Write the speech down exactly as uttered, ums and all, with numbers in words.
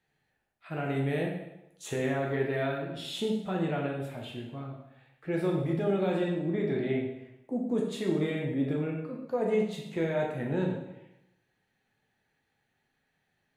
하나님의 죄악에 대한 심판이라는 사실과 그래서 믿음을 가진 우리들이 꿋꿋이 우리의 믿음을 끝까지 지켜야 되는